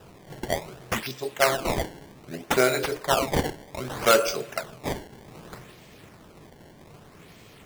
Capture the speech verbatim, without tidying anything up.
digital camera, an alternative camera, and virtual camera.